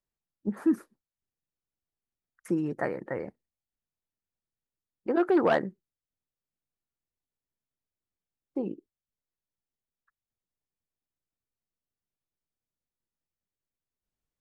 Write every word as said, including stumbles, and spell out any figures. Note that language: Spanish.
Sí, está bien, está bien. Yo creo que igual, sí.